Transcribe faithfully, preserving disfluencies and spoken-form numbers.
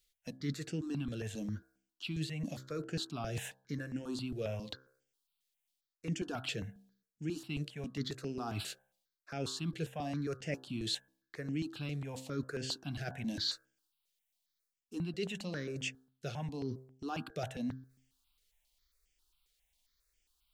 a digital minimalism, choosing a focused life in a noisy world. Introduction. Rethink your digital life. How simplifying your tech use can reclaim your focus and happiness. In the digital age, the humble like button